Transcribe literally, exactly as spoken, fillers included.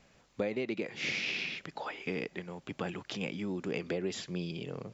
by then they get shh be quiet you know people are looking at you don't embarrass me you know